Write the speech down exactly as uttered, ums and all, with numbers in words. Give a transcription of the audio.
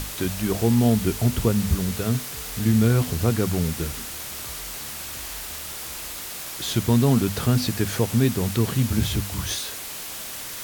du roman de Antoine Blondin, L'humeur vagabonde. Cependant, le train s'était formé dans d'horribles secousses.